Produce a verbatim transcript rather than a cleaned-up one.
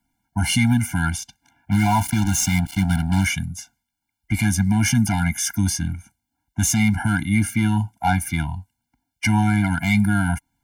We're human first, and we all feel the same human emotions, because emotions aren't exclusive. The same hurt you feel, I feel. Joy or anger or